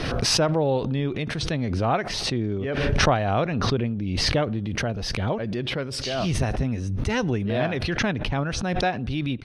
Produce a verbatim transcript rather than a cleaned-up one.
several new interesting exotics to yep. try out, including the Scout. Did you try the Scout? I did try the Scout. Jeez, that thing is deadly, man. Yeah. If you're trying to counter snipe that in PvP,